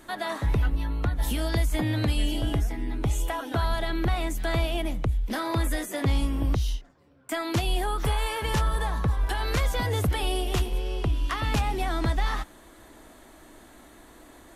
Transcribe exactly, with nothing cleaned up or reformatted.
You listen to me. Stop all the mansplaining. No one's listening. Tell me who gave you the permission to speak. I am your mother.